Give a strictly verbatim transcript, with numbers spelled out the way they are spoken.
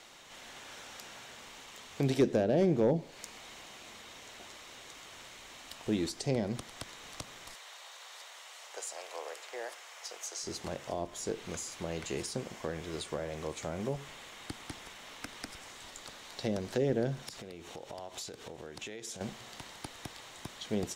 And to get that angle, we'll use tan. This angle right here, since this is my opposite and this is my adjacent according to this right angle triangle. Tan theta is going to equal opposite over adjacent, which means